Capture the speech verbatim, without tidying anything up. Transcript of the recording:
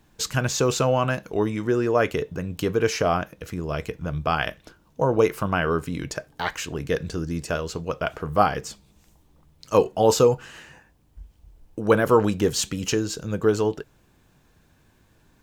just kind of so-so on it, or you really like it, then give it a shot. If you like it, then buy it. Or wait for my review to actually get into the details of what that provides. Oh, also, whenever we give speeches in the Grizzled,